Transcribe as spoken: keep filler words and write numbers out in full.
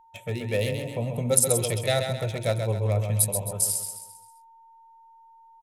فريق بعينه، فممكن بس لو شجعت ممكن اشجع ليفربول عشان صلاح بس.